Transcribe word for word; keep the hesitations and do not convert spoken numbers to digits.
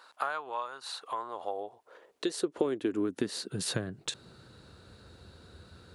I was, on the whole, disappointed with this ascent.